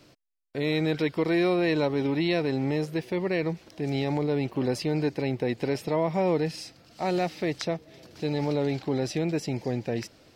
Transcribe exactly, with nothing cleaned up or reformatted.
En el recorrido de la veeduría del mes de febrero teníamos la vinculación de treinta y tres trabajadores, a la fecha tenemos la vinculación de cincuenta y seis.